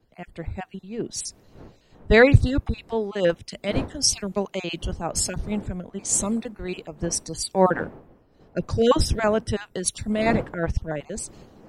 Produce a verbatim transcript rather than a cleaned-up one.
after heavy use. Very few people live to any considerable age without suffering from at least some degree of this disorder. A close relative is traumatic arthritis,